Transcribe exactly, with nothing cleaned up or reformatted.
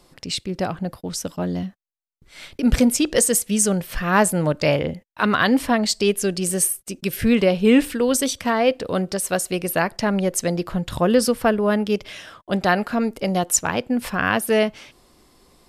Die spielt da auch eine große Rolle. Im Prinzip ist es wie so ein Phasenmodell. Am Anfang steht so dieses die Gefühl der Hilflosigkeit und das, was wir gesagt haben, jetzt, wenn die Kontrolle so verloren geht. Und dann kommt in der zweiten Phase